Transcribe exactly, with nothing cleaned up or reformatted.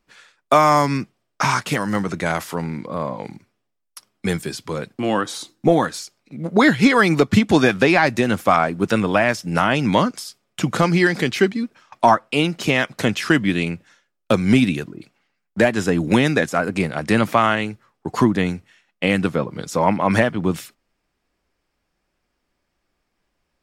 Um, I can't remember the guy from um, Memphis, but Morris. Morris. We're hearing the people that they identified within the last nine months to come here and contribute are in camp contributing immediately. That is a win. That's, again, identifying, recruiting, and development. So I'm I'm happy with